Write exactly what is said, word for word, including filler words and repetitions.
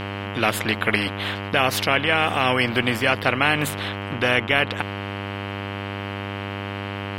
لاسلیک کړي. د استرالیا او اندونیزیا ترمنځ د ګډ